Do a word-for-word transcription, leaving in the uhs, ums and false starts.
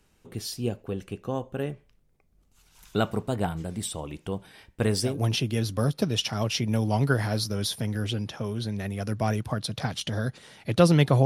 che sia quel che copre la propaganda di solito presente. When she gives birth to this child, she no longer has those fingers and toes and any other body parts attached to her. It doesn't make a whole